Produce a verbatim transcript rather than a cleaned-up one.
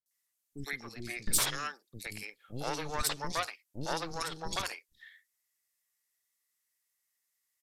frequently being concerned, thinking, all they want is more money, all they want is more money.